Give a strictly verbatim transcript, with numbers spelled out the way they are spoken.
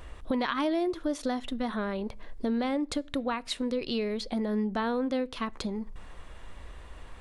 When the island was left behind, the men took the wax from their ears and unbound their captain.